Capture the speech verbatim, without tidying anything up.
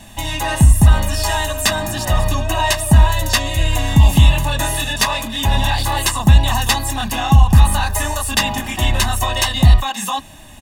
Es ist zwanzig einundzwanzig, doch du bleibst ein G. Auf jeden Fall bist du dir treu geblieben. Ja, ich weiß es, auch wenn dir halt sonst niemand glaubt. Krasse Aktion, dass du den Typ gegeben hast. Wollte er dir etwa die Sonne...